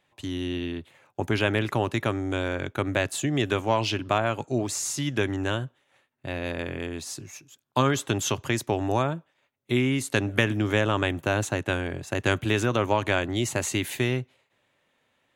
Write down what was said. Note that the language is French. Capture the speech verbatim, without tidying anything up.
Puis on peut jamais le compter comme, euh, comme battu, mais de voir Gilbert aussi dominant, euh, c'est, un, c'est une surprise pour moi et c'est une belle nouvelle en même temps. Ça a été un, ça a été un plaisir de le voir gagner. Ça s'est fait